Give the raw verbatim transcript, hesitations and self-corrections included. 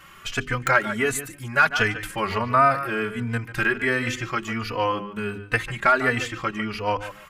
Szczepionka jest inaczej tworzona, w innym trybie, jeśli chodzi już o technikalia, jeśli chodzi już o